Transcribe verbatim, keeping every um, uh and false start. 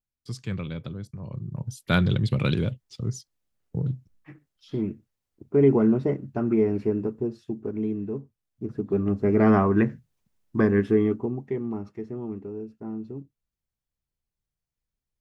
Entonces que en realidad tal vez no, no están en la misma realidad, ¿sabes? O- Sí, pero igual no sé, también siento que es súper lindo y súper, no sé, agradable ver el sueño como que más que ese momento de descanso,